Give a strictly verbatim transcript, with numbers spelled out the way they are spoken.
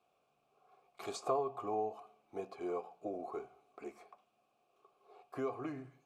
Kristalkloor met haar ogenblik. Curlu